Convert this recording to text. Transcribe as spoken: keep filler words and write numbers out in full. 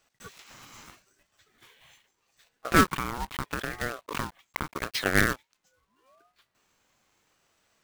Доброе утро, дорогой друг, как у тебя?